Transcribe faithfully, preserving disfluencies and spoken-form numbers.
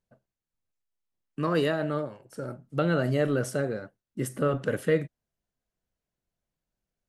No, ya no, o sea, van a dañar la saga. Y estaba perfecto.